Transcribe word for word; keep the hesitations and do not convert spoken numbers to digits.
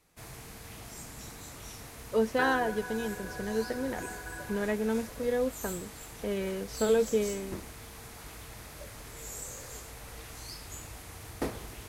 O sea, yo tenía intenciones de terminarlo. No era que no me estuviera gustando. Eh, solo que